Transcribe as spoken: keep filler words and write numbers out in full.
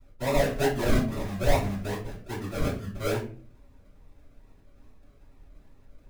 But I put the old one, but I put the energy point.